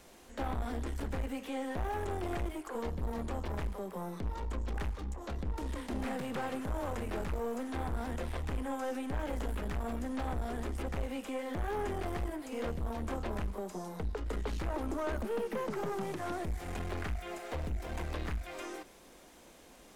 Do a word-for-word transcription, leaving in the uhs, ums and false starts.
So baby, get loud and let it go, boom, boom, boom, boom, boom. And everybody know what we got going on. You know every night is a phenomenon. So baby, get loud and let them hear, boom, boom, boom, boom, boom. Show them what we got going on.